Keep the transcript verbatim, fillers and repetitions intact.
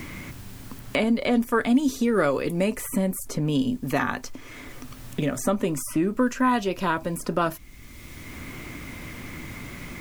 And and for any hero, it makes sense to me that, you know, something super tragic happens to Buffy.